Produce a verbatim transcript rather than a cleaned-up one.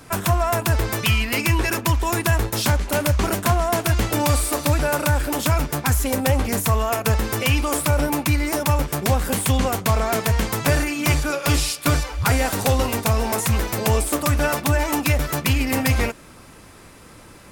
Қалады, билегендер бұл тойда шаттанып бір қалады. Осы тойда Рахымжан әсем әнге салады. Ей достарым, билеп ал, уақыт зулап барады. Бір, екі, үш, төрт, аяқ қолың талмасын. Осы тойда бұл әнге билемеген